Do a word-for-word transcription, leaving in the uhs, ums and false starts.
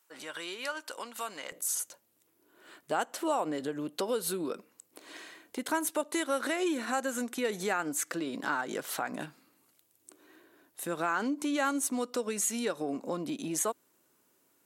geregelt und vernetzt. Dat war nicht de lautere Sue. Die Transportiererei hatte sind hier ganz klein angefangen. Voran die ganz Motorisierung und die Isar